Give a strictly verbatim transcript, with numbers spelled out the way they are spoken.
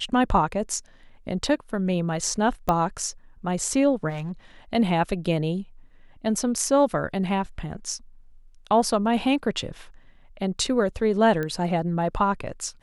my pockets and took from me my snuff box, my seal ring, and half a guinea, and some silver and halfpence, also my handkerchief, and two or three letters I had in my pockets.